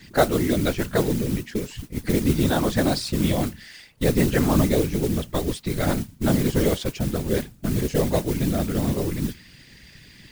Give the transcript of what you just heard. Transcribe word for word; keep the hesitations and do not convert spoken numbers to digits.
κατοριώντας και έρκαβουν τον μητσούς. Η κριτική είναι ως ένα σημείο, γιατί είναι και μόνο για τους δικούς μας που ακουστήκαν, να μιλήσω για όσα τσανταβέρ, να μιλήσω για τον Κακούλιν, να μιλήσω για τον Κακούλιν.